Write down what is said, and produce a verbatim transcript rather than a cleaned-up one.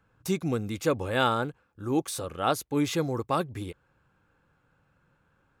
अर्थीक मंदीच्या भंयान लोक सर्रास पयशे मोडपाक भियेतात.